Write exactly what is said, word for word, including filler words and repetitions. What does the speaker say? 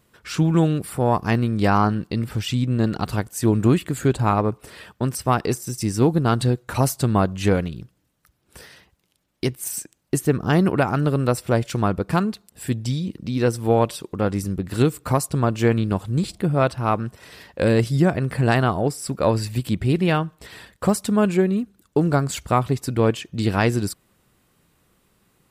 Schulung vor einigen Jahren in verschiedenen Attraktionen durchgeführt habe. Und zwar ist es die sogenannte Customer Journey. Jetzt ist dem einen oder anderen das vielleicht schon mal bekannt. Für die, die das Wort oder diesen Begriff Customer Journey noch nicht gehört haben, äh, hier ein kleiner Auszug aus Wikipedia. Customer Journey, umgangssprachlich zu Deutsch die Reise des